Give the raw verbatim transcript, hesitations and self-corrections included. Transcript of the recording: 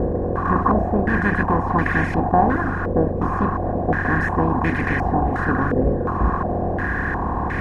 Le conseiller d'éducation principale participe au conseil d'éducation du secondaire.